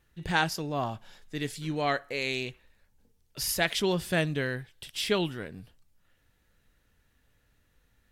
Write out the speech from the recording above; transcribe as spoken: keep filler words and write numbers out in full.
pass a law that if you are a sexual offender to children,